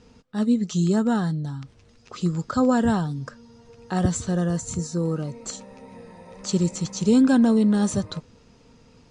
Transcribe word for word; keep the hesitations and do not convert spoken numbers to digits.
Abibwiye abana, kwibuka waranga, arasara arasizora ati, keretse Kirenga nawe naza